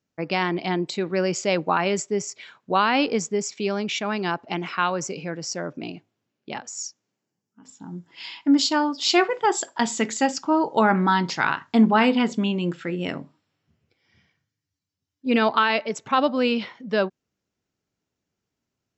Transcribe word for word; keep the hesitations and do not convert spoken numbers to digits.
again, and to really say, why is this, why is this feeling showing up and how is it here to serve me? Yes. Awesome. And Michelle, share with us a success quote or a mantra and why it has meaning for you. You know, I, it's probably the